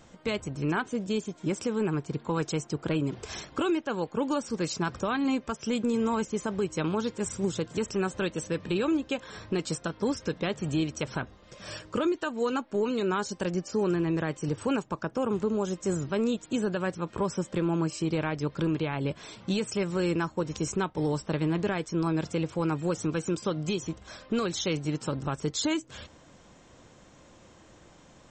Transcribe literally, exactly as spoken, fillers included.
пять и двенадцать десять, если вы на материковой части Украины. Кроме того, круглосуточно актуальные последние новости и события можете слушать, если настроите свои приемники на частоту сто пять и девять эф эм. Кроме того, напомню наши традиционные номера телефонов, по которым вы можете звонить и задавать вопросы в прямом эфире радио Крым Реалии. Если вы находитесь на полуострове, набирайте номер телефона восемь восемьсот десять ноль шесть девятьсот двадцать шесть.